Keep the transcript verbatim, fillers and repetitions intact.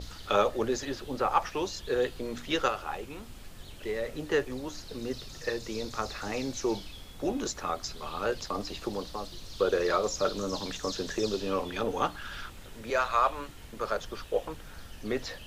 Äh, und es ist unser Abschluss äh, im Viererreigen der Interviews mit äh, den Parteien zur Bundestagswahl zwanzig fünfundzwanzig. Bei der Jahreszeit immer noch mich konzentrieren, wir sind ja noch im Januar. Wir haben bereits gesprochen mit